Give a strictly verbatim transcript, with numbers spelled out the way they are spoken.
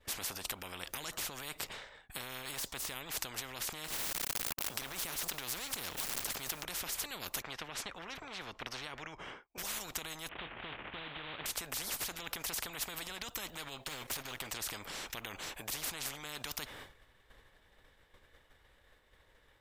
jsme se teďka bavili, ale člověk je speciální v tom, že vlastně kdybych já se to dozvěděl, tak mě to bude fascinovat, tak mě to vlastně ovlivní život, protože já budu, wow, tady je něco, co se dělo ještě dřív před Velkým třeskem, než jsme viděli doteď, nebo před Velkým třeskem, pardon, dřív než víme doteď.